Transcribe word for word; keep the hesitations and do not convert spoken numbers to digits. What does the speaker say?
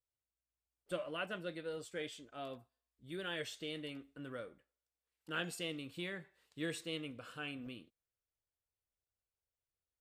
So a lot of times I'll give an illustration of you and I are standing on the road. And I'm standing here, you're standing behind me.